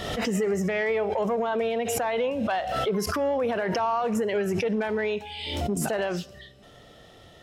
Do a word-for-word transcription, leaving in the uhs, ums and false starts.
because it was very overwhelming and exciting, but it was cool. We had our dogs and it was a good memory instead of